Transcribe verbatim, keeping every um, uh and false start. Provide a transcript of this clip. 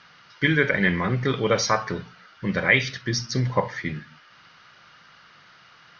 Es bildet einen Mantel oder Sattel und reicht bis zum Kopf hin.